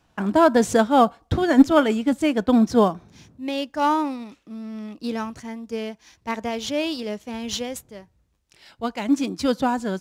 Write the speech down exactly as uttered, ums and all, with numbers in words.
想到的時候，突然做了一個這個動作。Mais quand um, il est en train de partager, il fait un geste. 我趕緊就抓着